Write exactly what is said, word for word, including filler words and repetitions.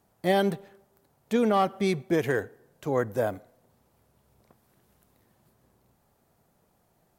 and do not be bitter toward them.